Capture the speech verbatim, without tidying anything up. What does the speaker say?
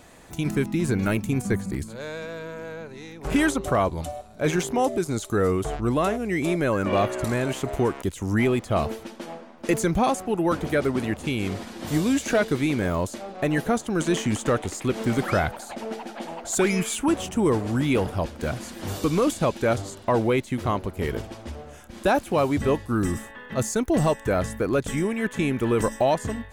nineteen fifties and nineteen sixties. Here's a problem. As your small business grows, relying on your email inbox to manage support gets really tough. It's impossible to work together with your team, you lose track of emails, and your customers' issues start to slip through the cracks. So you switch to a real help desk, but most help desks are way too complicated. That's why we built Groove, a simple help desk that lets you and your team deliver awesome,